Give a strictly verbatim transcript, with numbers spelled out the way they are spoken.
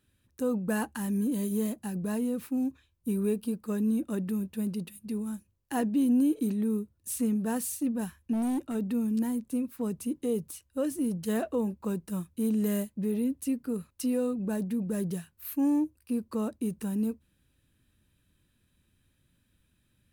tó gba àmì-ẹ̀yẹ àgbáyé fún ìwé kíkọ ní ọdún twenty twenty-one. A bí i ní ìlú Shimbashima ní ọdún nineteen forty-eight, ó sì jẹ́ òǹkọ̀tàn ilẹ̀ Bírítíkò tí ó gbajúgbajà fún kíkọ ìtàn nípa